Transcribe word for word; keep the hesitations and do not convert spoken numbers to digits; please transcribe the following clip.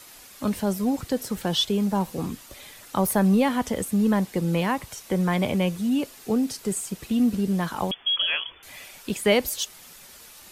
und versuchte zu verstehen, warum. Außer mir hatte es niemand gemerkt, denn meine Energie und Disziplin blieben nach außen. Ich selbst